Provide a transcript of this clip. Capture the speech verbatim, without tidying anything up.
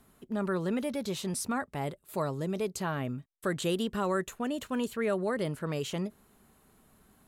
Number limited edition smart bed for a limited time. For J D Power twenty twenty-three award information,